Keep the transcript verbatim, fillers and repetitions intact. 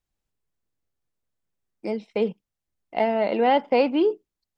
الف. آه الولد فادي.